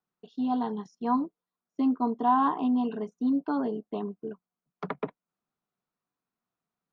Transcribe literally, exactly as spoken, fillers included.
regía la nación se encontraba en el recinto del templo.